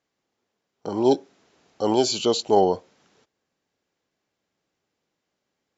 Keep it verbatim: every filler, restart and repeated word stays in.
а мне сейчас снова